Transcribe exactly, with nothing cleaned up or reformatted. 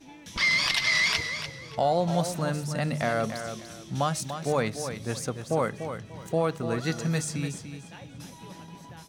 All Muslims and Arabs must voice their support for the legitimacy